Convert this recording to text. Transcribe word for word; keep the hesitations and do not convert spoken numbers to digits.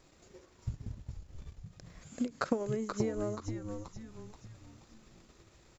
приколы сделала